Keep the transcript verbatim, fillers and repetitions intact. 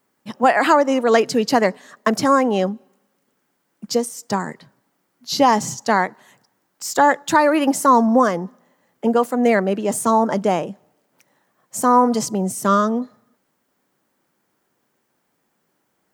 What, how are they relate to each other? I'm telling you, just start. Just start. Start. Try reading Psalm one and go from there, maybe a psalm a day. Psalm just means song.